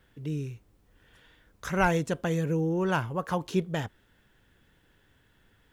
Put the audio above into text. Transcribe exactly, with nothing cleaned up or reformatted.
ดีใครจะไปรู้ล่ะว่าเขาคิดแบบ